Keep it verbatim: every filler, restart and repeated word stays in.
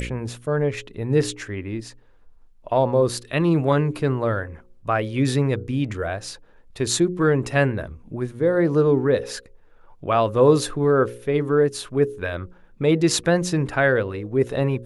instructions furnished in this treatise, almost anyone can learn by using a bee dress to superintend them with very little risk, while those who are favorites with them may dispense entirely with any